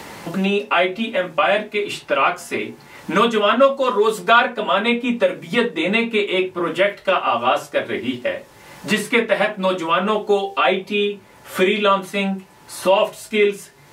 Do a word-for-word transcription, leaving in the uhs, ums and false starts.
अपनी IT empire के इश्तराक से नौजवानों को रोजगार कमाने की तरबियत देने के एक प्रोजेक्ट का आगाज कर रही है, जिसके तहत नौजवानों को आईटी, फ्रीलांसिंग, सॉफ्ट स्किल्स,